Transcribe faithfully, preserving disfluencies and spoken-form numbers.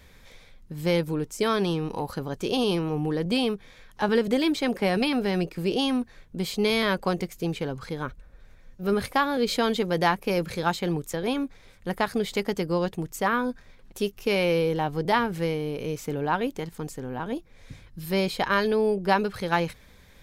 ואבולוציוניים או חברתיים או מולדים, אבל הבדלים שהם קיימים והם עקביים בשני הקונטקסטים של הבחירה. במחקר הראשון שבדק בחירה של מוצרים, לקחנו שתי קטגוריות מוצר, תיק לעבודה וסלולרי, טלפון סלולרי, ושאלנו גם בבחירה